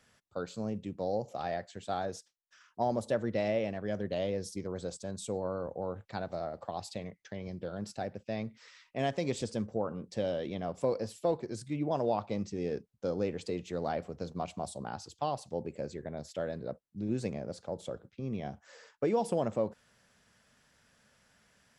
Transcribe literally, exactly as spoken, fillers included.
personally do both. I exercise almost every day, and every other day is either resistance or or kind of a cross training, training endurance type of thing. And I think it's just important to, you know, focus, focus. You want to walk into the, the later stage of your life with as much muscle mass as possible, because you're going to start ended up losing it. That's called sarcopenia. But you also want to focus